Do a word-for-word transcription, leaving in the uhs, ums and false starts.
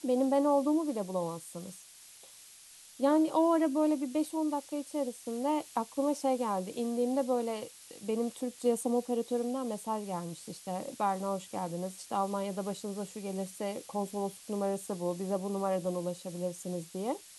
Benim ben olduğumu bile bulamazsınız. Yani o ara böyle bir beş on dakika içerisinde aklıma şey geldi. İndiğimde böyle benim Türk GSM operatörümden mesaj gelmişti. İşte Berna hoş geldiniz. İşte Almanya'da başınıza şu gelirse konsolosluk numarası bu. Bize bu numaradan ulaşabilirsiniz diye.